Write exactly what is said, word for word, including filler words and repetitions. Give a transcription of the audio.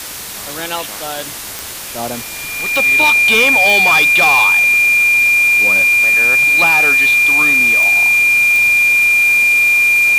I ran outside. Shot him. What the fuck, game? Oh my god! What? My ladder just threw me off.